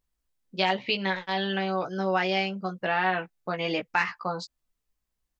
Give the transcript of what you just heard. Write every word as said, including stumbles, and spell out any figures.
ya al final no, no vaya a encontrar, ponele paz con